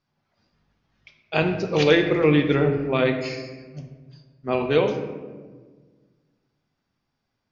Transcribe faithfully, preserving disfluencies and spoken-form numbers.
And a labor leader like Melville?